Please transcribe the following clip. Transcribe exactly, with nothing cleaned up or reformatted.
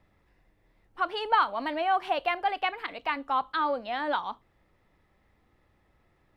พอพี่บอกว่ามันไม่โอเคแก้มก็เลยแก้ปัญหาด้วยการก๊อปเอาอย่างเงี้ยเหรอ